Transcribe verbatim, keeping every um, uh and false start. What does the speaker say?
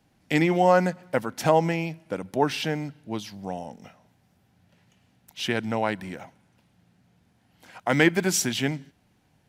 anyone ever tell me that abortion was wrong. She had no idea. I made the decision